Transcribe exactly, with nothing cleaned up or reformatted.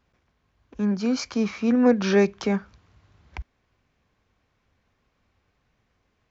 индийские фильмы джекки